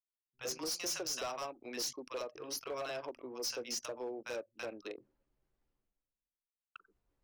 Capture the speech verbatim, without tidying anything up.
Bezmocně se vzdávám úmyslu podat ilustrovaného průvodce výstavou ve Wembley.